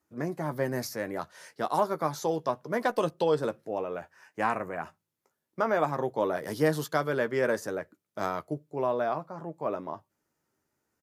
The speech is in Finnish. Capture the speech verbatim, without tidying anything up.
menkää veneeseen ja, ja alkakaa soutaa, menkää tuonne toiselle puolelle järveä. Mä menen vähän rukoilemaan ja Jeesus kävelee viereiselle ää, kukkulalle ja alkaa rukoilemaan.